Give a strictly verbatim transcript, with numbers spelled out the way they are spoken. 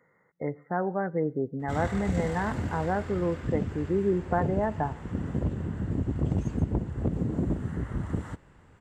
Ezaugarririk nabarmenena adar luze kiribil parea da.